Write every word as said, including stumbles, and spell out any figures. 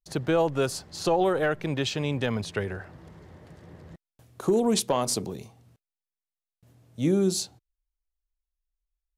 to build this solar air conditioning demonstrator. Cool responsibly. Use